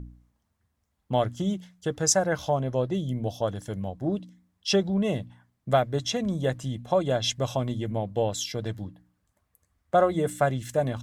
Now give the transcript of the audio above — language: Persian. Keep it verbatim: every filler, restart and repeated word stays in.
مارکی که پسر خانواده‌ای مخالف ما بود، چگونه و به چه نیتی پایش به خانه ما باز شده بود؟ برای فریفتن